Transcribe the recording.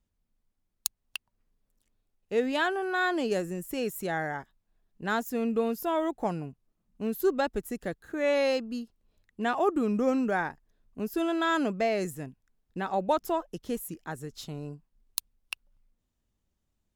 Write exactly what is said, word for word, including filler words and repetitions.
Ewia no n'ano yɛ dzen seesiara, nanso ndɔnsuon rokɔ no, nsu bɛpete kakraa bi, na odu ndondo a, nsu no n'ano bɛyɛ dzen, na ɔbɔtɔ ekesi adzekyee.